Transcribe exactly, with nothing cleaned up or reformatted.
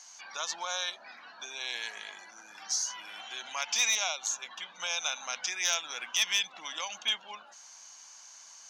That's why the, the materials, equipment and materials were given to young people.